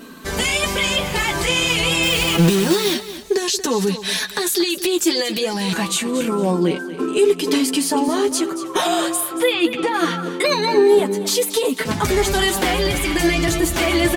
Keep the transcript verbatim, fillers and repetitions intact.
Белая? Да что вы, ослепительно белая. Хочу роллы. Или китайский салатик. О, стейк, да! Нет, чизкейк. А в наш в стайле всегда найдешь ты в стайле.